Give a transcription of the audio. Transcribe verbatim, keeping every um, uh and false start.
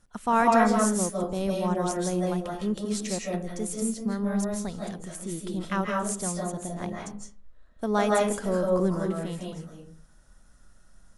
Afar down the slope the bay waters lay like an inky strip, and the distant murmurous plaint of the sea came out of the stillness of the night. The lights of the cove glimmered faintly.